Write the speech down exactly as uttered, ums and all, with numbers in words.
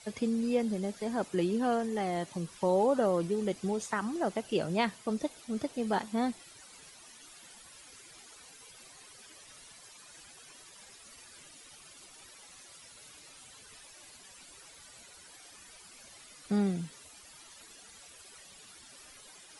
thiên nhiên thì nó sẽ hợp lý hơn là thành phố đồ du lịch mua sắm rồi các kiểu nha. Không thích không thích như vậy ha. Ừ.